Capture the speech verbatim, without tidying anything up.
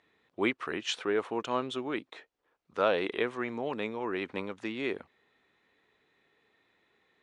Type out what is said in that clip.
We preach three or four times a week, they every morning or evening of the year.